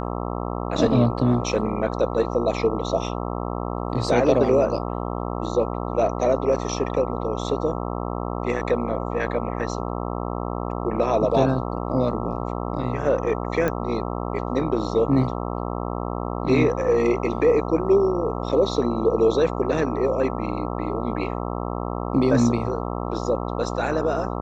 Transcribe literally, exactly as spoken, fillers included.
عشان اه ي... تمام. عشان المكتب ده يطلع شغل صح. تعالى يسيطروا على دلوقتي. الوضع. بالظبط. لا، تعالى دلوقتي الشركة المتوسطة فيها كام فيها كام محاسب كلها على بعض؟ تلات أو أربعة. أيوة. فيها فيها اتنين اتنين بالظبط. اتنين. ليه؟ مم. آه، الباقي كله خلاص، ال- الوظائف كلها ال إيه آي بي بيقوم بيها. بيقوم بس بيها. بالظبط. بس تعالى بقى